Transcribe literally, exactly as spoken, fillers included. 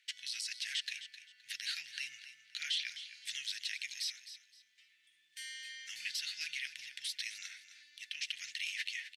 за затяжкой, выдыхал дым, кашлял, вновь затягивался. На улицах лагеря было пустынно, не то что в Андреевке,